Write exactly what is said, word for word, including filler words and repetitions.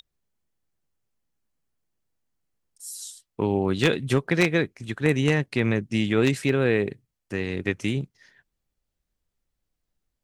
O yo, yo, cre- yo creería que me, di- yo difiero de, de, de ti.